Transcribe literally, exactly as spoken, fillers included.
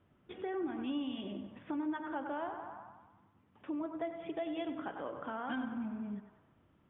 してるのにその中が友達が言えるかどうか、うんうん、